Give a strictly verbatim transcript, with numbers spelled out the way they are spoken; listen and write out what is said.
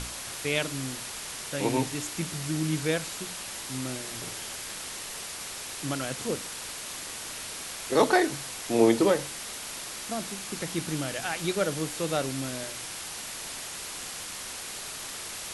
Verne tem uhum. esse tipo de universo, mas, mas não é terror. Ok, muito bem. Pronto, fica aqui a primeira. Ah, e agora vou só dar uma...